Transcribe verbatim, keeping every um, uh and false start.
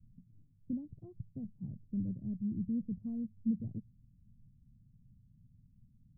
Vielleicht auch deshalb findet er die Idee so toll, mit der